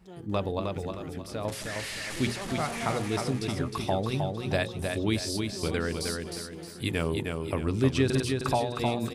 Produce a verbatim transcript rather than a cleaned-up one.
level up, level up himself. We talk about how to listen to your calling, that that voice, whether it's, you know, you know, a religious calling